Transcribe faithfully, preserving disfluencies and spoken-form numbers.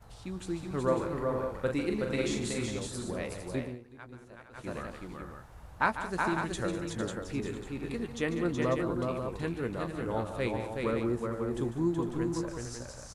hugely heroic, heroic, but the invitation seemed its way, leaving apathetic humor. After the theme returns and is repeated, we get a genuine love motif, tender enough in all faith wherewith to woo a princess.